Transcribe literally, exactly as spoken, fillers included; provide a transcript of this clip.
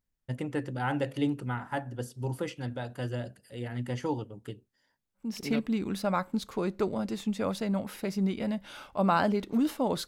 انك انت تبقى عندك لينك مع حد بس بروفيشنال بقى كذا يعني كشغل وكده. Tilblivelser og magtens korridorer, det synes jeg også er enormt fascinerende og meget lidt udforsket.